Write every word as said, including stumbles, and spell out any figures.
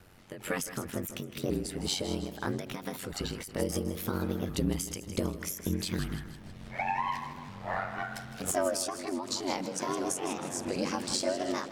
The press conference concludes with a showing of undercover footage exposing the farming of domestic dogs in China. It's always shocking watching it every time, isn't it? But you have to show them that